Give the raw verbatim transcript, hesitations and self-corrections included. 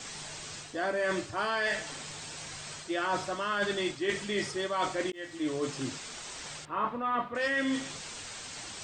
ત્યારે એમ થાય કે આ સમાજની જેટલી સેવા કરી એટલી ઓછી. આપનો આ પ્રેમ